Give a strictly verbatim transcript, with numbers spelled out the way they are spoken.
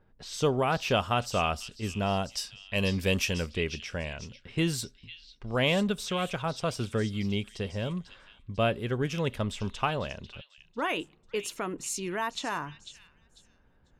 Sriracha hot sauce is not an invention of David Tran. His brand of Sriracha hot sauce is very unique to him, but it originally comes from Thailand. Right. It's from Sriracha.